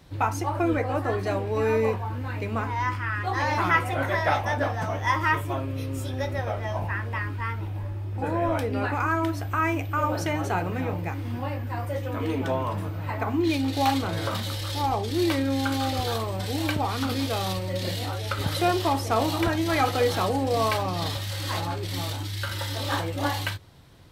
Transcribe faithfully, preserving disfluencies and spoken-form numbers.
白色區域嗰度就會點啊？行啦，黑色區域嗰度就誒黑色線嗰度就反彈翻嚟啦。哦，原來個 I R sensor 咁樣用㗎？唔可以靠即係中。感應光啊！感應光能啊！哇，好嘢喎，好好玩喎呢度。雙膊手咁啊，應該有對手嘅喎。係可以拖啦。咁但係如果